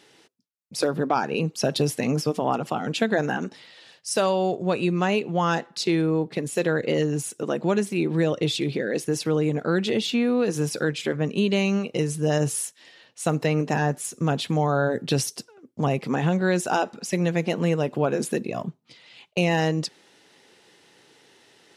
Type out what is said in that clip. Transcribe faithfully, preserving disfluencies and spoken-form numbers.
serve your body, such as things with a lot of flour and sugar in them. So what you might want to consider is like, what is the real issue here? Is this really an urge issue? Is this urge-driven eating? Is this something that's much more just like my hunger is up significantly? Like, what is the deal? And